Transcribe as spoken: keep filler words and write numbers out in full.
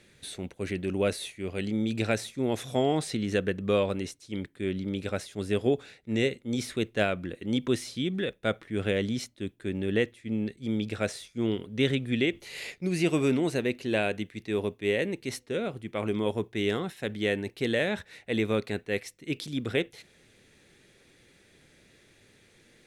Son projet de loi sur l'immigration en France, Elisabeth Borne estime que l'immigration zéro n'est ni souhaitable ni possible, pas plus réaliste que ne l'est une immigration dérégulée. Nous y revenons avec la députée européenne, questeur du Parlement européen, Fabienne Keller. Elle évoque un texte équilibré.